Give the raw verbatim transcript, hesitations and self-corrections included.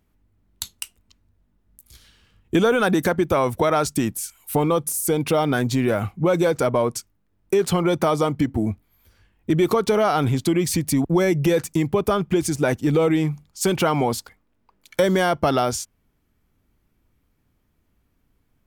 Ilorin na the capital of Kwara State for north-central Nigeria, wey get about eight hundred thousand people. E be cultural and historic city wey get important places like Ilorin, Central Mosque, Emir Palace,